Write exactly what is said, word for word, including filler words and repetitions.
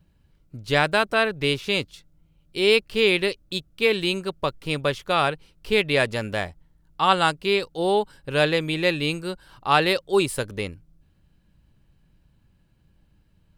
जैदातर देशें च, एह् खेढ इक्कै लिंग पक्खें बश्कार खेढेआ जंदा ऐ, हालां-के ओह् रले-मिले लिंग आह्‌ले होई सकदे न।